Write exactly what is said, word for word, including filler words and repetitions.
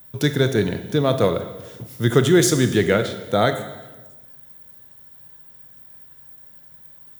Ty kretynie, ty matole. Wychodziłeś sobie biegać, tak?